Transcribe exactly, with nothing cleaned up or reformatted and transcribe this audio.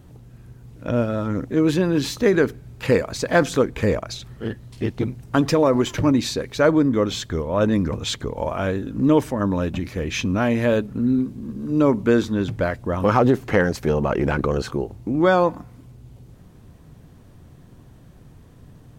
Uh, it was in a state of chaos, absolute chaos. It, it, until I was twenty-six. I wouldn't go to school. I didn't go to school. I no formal education. I had n- no business background. Well, how did your parents feel about you not going to school? Well,